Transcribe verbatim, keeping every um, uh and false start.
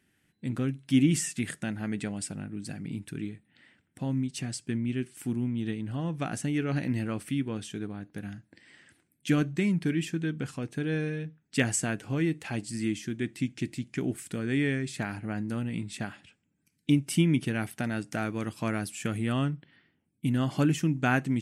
انگار گریس ریختن همه جا مثلا رو زمین، اینطوریه، پا میچسبه میره فرو میره اینها و اصلا یه راه انحرافی باز شده باید برن. جاده اینطوری شده به خاطر جسدهای تجزیه شده تیکه تیکه افتاده شهروندان این شهر. این تیمی که رفتن از دربار خوارزمشاهیان اینا حالشون بد